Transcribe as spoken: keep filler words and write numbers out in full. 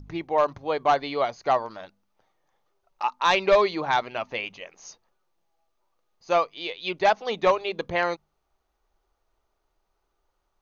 people are employed by the U S government. I, I know you have enough agents. So, you, you definitely don't need the parent...